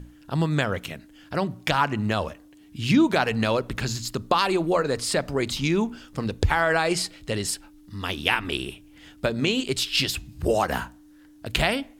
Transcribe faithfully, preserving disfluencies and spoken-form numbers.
I'm American. I don't got to know it. You got to know it because it's the body of water that separates you from the paradise that is Miami. But me, it's just water. Okay?